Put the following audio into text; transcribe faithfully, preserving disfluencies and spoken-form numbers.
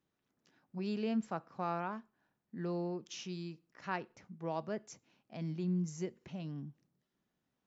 William Farquhar Loh Choo Kiat Robert and Lim Tze Peng